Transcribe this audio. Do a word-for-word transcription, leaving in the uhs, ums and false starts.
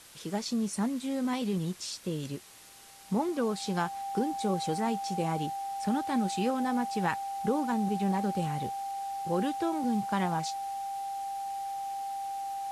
東にさんじゅうマイルに位置している。モンロー市が郡庁所在地であり、その他の主要な町はローガンビルなどである。ウォルトン郡からは